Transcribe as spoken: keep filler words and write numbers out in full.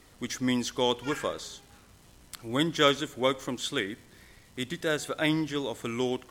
which means God with us. When Joseph woke from sleep, he did as the angel of the Lord